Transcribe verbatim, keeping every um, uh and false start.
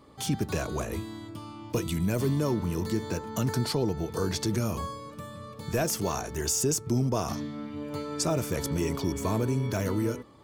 keep it that way. But you never know when you'll get that uncontrollable urge to go. That's why there's Sis Boom Ba. Side effects may include vomiting, diarrhea,